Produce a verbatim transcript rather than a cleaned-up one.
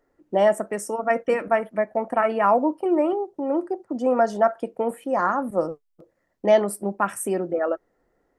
né? Essa pessoa vai ter, vai, vai contrair algo que nem nunca podia imaginar, porque confiava, né, no, no parceiro dela.